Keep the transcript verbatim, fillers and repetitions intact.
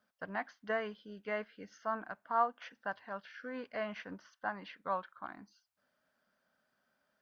The next day he gave his son a pouch that held three ancient Spanish gold coins.